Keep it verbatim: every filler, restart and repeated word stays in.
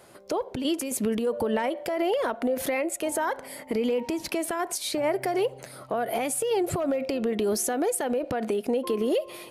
तो प्लीज़ इस वीडियो को लाइक करें, अपने फ्रेंड्स के साथ, रिलेटिव्स के साथ शेयर करें और ऐसी इन्फॉर्मेटिव वीडियो समय समय पर देखने के लिए